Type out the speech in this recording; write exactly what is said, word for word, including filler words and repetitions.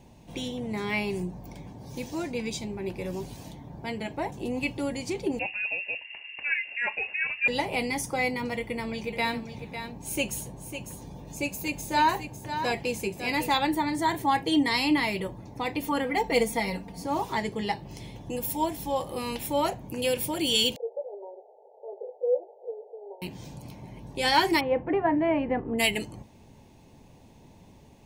nine. இப்போ division பண்ணிக்கிறோம். பண்றப்ப இங்க two digit இங்க இல்ல n square number இருக்கு நம்மள்கிட்ட six six six six are thirty-six. ஏனா seven sevens are forty-nine ஆயிடும். forty-four விட பெருசாயிடும். சோ அதுக்குள்ள இங்க four four இங்க ஒரு four eight. யாராவது நான் எப்படி வந்து இத